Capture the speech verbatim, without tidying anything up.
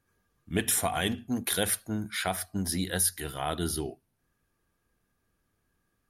Mit vereinten Kräften schafften sie es gerade so.